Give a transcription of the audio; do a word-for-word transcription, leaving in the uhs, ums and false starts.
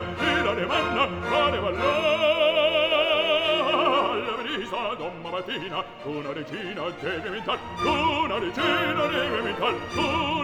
e la manna pareva la brisa domattina una regina deve mentar una regina deve mentar